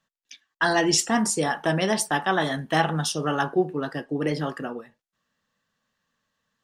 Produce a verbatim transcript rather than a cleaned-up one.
En la distància també destaca la llanterna sobre la cúpula que cobreix el creuer.